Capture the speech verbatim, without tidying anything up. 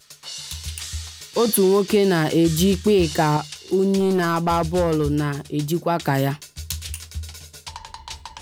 Otu nwoke na-eji ikpe ka onye na-agba bọọlụ na-ejikwa ka ya.